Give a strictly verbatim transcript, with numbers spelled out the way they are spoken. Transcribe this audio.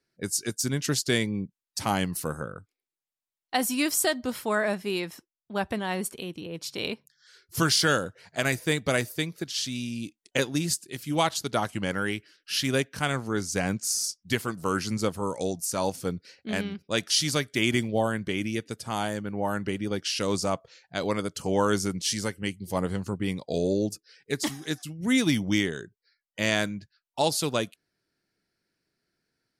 it's it's an interesting time for her. As you've said before, Aviv, weaponized A D H D. For sure. And I think, but I think that she, at least if you watch the documentary, she like kind of resents different versions of her old self. And, mm-hmm. and like, she's like dating Warren Beatty at the time. And Warren Beatty like shows up at one of the tours and she's like making fun of him for being old. It's, it's really weird. And also like,